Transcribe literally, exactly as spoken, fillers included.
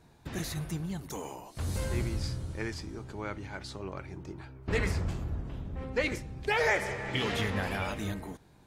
Presentimiento. Davis, he decidido que voy a viajar solo a Argentina. Davis. Davis. Davis. Lo llenará de angustia.